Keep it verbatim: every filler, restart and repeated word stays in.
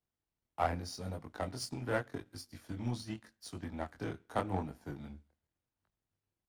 Eines seiner bekanntesten Werke ist die Filmmusik zu den Nackte Kanone-Filmen.